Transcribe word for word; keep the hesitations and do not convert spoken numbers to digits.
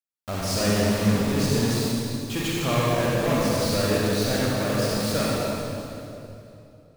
Unsafe in the distance, Chichikov at once decided to sacrifice himself.